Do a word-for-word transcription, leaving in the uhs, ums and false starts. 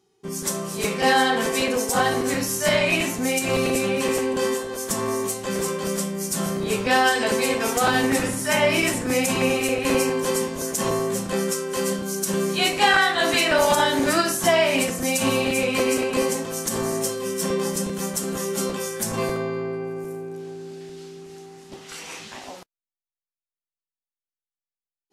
You're gonna be the one who saves me. You're gonna be the one who saves me. You're gonna be the one who saves me.